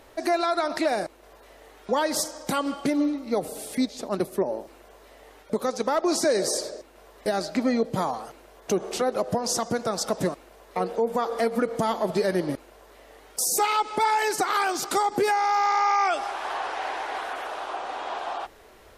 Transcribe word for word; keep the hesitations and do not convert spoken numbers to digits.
Again, loud and clear. Why stamping your feet on the floor? Because the Bible says He has given you power to tread upon serpent and scorpion and over every power of the enemy. Serpents and scorpions!